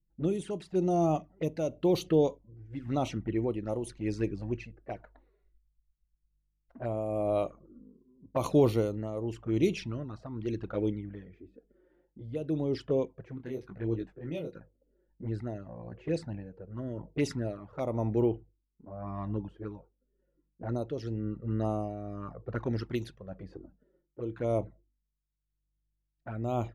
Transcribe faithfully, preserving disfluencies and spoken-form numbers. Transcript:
Ну и, собственно, это то, что в нашем переводе на русский язык звучит как э, похоже на русскую речь, но на самом деле таковой не являющийся. Я думаю, что почему-то резко приводит в пример это. Не знаю, честно ли это, но песня «Хара Мамбуру» «Ногу свело». Она тоже на, по такому же принципу написана. Только она